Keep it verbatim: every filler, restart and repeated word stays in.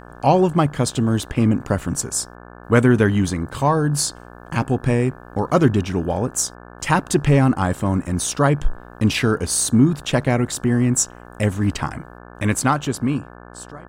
all of my customers' payment preferences. Whether they're using cards, Apple Pay, or other digital wallets, Tap to Pay on iPhone and Stripe ensure a smooth checkout experience every time. And it's not just me. Stripe